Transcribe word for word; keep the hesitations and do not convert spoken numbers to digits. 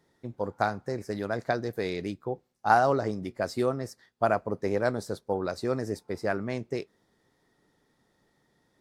importante. El señor alcalde Federico ha dado las indicaciones para proteger a nuestras poblaciones, especialmente